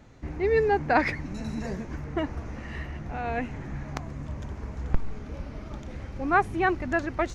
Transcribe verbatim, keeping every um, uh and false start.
Именно так. У нас с Янкой даже почти